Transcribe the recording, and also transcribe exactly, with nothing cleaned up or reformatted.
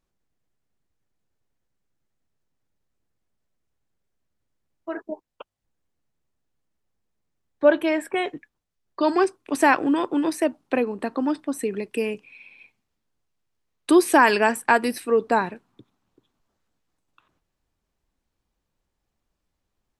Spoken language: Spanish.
Porque, porque es que, ¿cómo es? O sea, uno, uno se pregunta cómo es posible que tú salgas a disfrutar